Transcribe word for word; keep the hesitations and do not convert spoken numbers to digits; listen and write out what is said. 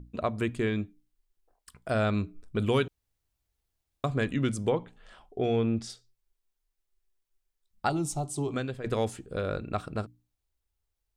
abwickeln, ähm, mit Leuten, macht mir halt übelst Bock und alles hat so im Endeffekt darauf äh, nach, nach